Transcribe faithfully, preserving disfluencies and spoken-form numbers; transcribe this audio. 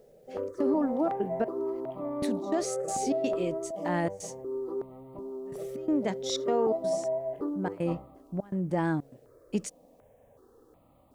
the whole world, but to just see it as a thing that shows my one down, it's